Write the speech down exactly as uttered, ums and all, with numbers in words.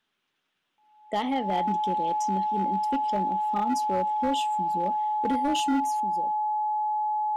Daher werden die Geräte nach ihren Entwicklern auch Farnsworth Hirschfusor oder Hirschmix-Fusor.